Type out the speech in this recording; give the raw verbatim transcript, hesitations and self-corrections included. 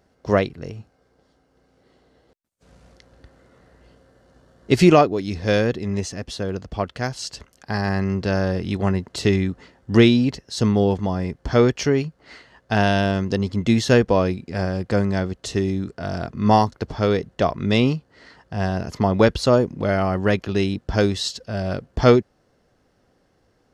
greatly. If you like what you heard in this episode of the podcast and uh, you wanted to read some more of my poetry, um, then you can do so by uh, going over to uh, mark the poet dot me. Uh, that's my website where I regularly post uh, poetry.